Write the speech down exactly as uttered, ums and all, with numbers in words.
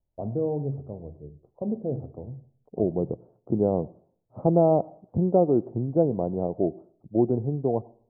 완벽에 가까운 것 같아요. 컴퓨터에 가까운. 오, 맞아. 그냥 하나 생각을 굉장히 많이 하고 모든 행동을